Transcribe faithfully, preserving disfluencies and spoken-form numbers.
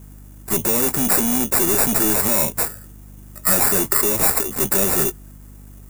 The boy continued to listen to his rock as they crossed the desert.